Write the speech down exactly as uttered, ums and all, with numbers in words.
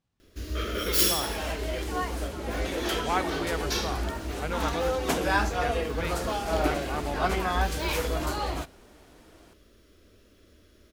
Stop. Why would we ever stop? I know my mother's going to ask me. I mean, I